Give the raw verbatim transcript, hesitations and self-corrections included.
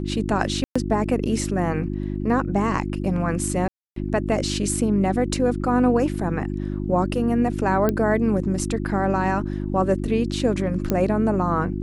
She thought she was back at East Lynne, not back in one sense, but that she seemed never to have gone away from it, walking in the flower garden with Mister Carlyle while the three children played on the lawn.